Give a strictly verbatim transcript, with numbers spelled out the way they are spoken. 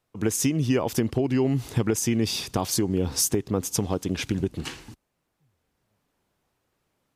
Blessin hier auf dem Podium. Herr Blessin, ich darf Sie um Ihr Statement zum heutigen Spiel bitten.